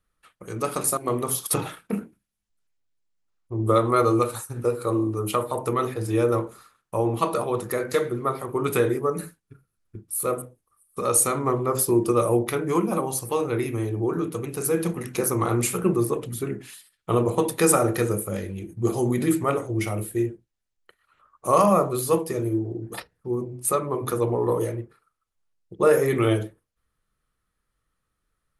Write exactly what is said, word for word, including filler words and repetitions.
دخل سمم نفسه طلع. بأمانة دخل دخل مش عارف، حط ملح زيادة. أو محط، هو كان كب الملح كله تقريبا. سم- سمم نفسه وطلع. أو كان بيقول لي على وصفات غريبة، يعني بقول له طب أنت إزاي بتاكل كذا؟ مع أنا مش فاكر بالظبط، بس يقول لي أنا بحط كذا على كذا، فيعني هو بيضيف ملح ومش عارف إيه. آه بالظبط يعني و... وتسمم كذا مرة يعني. الله يعينه يعني.